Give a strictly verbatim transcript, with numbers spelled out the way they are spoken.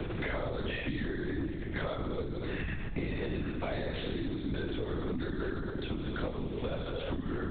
college here in Chicago, and I actually was mentored under her, took a couple classes from her.